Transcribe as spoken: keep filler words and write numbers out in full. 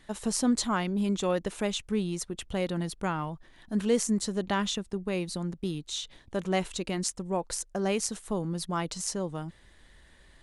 For some time he enjoyed the fresh breeze which played on his brow, and listened to the dash of the waves on the beach, that left against the rocks a lace of foam as white as silver.